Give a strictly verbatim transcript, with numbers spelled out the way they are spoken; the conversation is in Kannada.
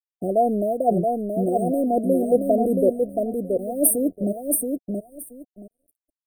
ಹಲೋ ಮೇಡಮ್, ನಾನೇ ಮೊದಲು ಇಲ್ಲಿ ಬಂದಿದ್ದೆ ಬಂದಿದ್ದೆ ನಾ ಸೀಟ್ ನಾ ಸೀಟ್ ನಾ ಸೀಟ್